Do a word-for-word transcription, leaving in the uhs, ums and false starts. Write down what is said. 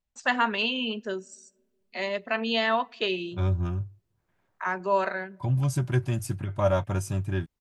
as ferramentas, é, para mim é ok. Aham. Agora, Como você pretende se preparar para essa entrevista?